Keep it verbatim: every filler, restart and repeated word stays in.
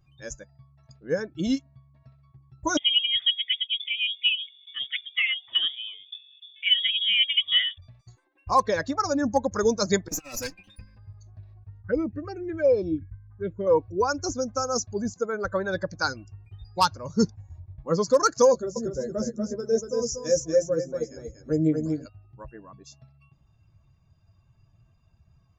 Este. Bien, y... pues... Ok, aquí van a venir un poco preguntas bien pesadas, ¿eh? En el primer nivel del juego, ¿cuántas ventanas pudiste ver en la cabina del capitán? Cuatro. Pues eso es correcto. Creo que el próximo nivel de estos es Robbie Rubbish.